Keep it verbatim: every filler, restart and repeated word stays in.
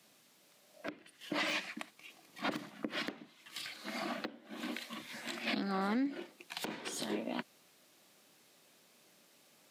Hang on. Sorry about